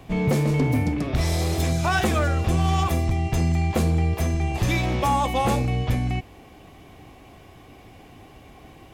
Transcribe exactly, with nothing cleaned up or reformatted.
开耳朵，听八方。